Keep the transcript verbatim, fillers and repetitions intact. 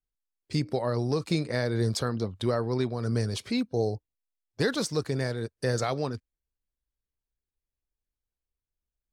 people are looking at it in terms of, do I really want to manage people? They're just looking at it as, I want to